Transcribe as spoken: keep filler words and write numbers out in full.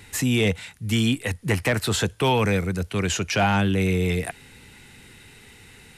di, del terzo settore, il redattore sociale